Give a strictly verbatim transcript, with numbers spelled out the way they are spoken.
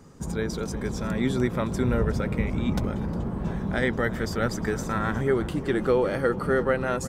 Today, so that's a good sign. Usually if I'm too nervous, I can't eat, but I ate breakfast, so that's a good sign. I'm here with Kiki to go at her crib right now.